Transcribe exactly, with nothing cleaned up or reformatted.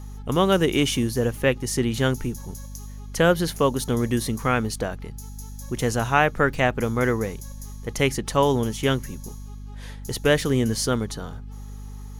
Among other issues that affect the city's young people, Tubbs is focused on reducing crime in Stockton, which has a high per capita murder rate that takes a toll on its young people, especially in the summertime.